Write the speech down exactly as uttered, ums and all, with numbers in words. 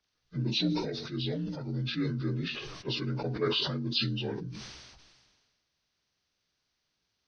In Bezug auf Raison argumentieren wir nicht, dass wir den Komplex einbeziehen sollten.